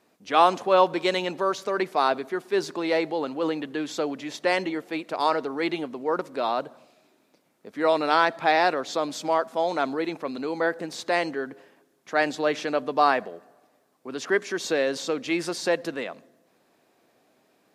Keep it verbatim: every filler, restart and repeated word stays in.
John twelve, beginning in verse thirty-five. If you're physically able and willing to do so, would you stand to your feet to honor the reading of the Word of God? If you're on an iPad or some smartphone, I'm reading from the New American Standard translation of the Bible, where the Scripture says, "So Jesus said to them,